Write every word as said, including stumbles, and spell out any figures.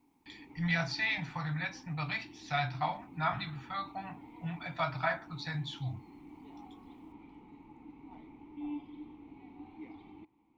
Im Jahrzehnt vor dem letzten Berichtszeitraum nahm die Bevölkerung um etwa drei Prozent zu.